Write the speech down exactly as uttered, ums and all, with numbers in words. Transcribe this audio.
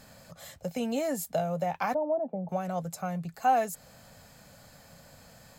The thing is, though, that I don't want to drink wine all the time because